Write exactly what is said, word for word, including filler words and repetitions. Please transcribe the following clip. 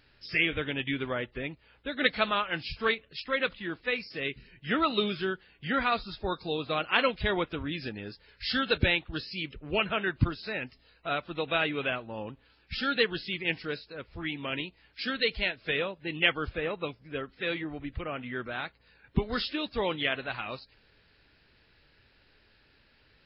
say they're going to do the right thing. They're going to come out and straight straight up to your face say, you're a loser, your house is foreclosed on, I don't care what the reason is. Sure, the bank received one hundred percent uh, for the value of that loan. Sure, they receive interest, uh, free money. Sure, they can't fail. They never fail. The, their failure will be put onto your back. But we're still throwing you out of the house.